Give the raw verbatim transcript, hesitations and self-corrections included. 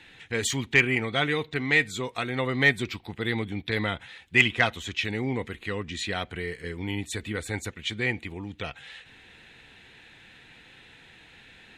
eh, sul terreno. Dalle otto e mezzo alle nove e mezzo ci occuperemo di un tema delicato, se ce n'è uno, perché oggi si apre eh, un'iniziativa senza precedenti voluta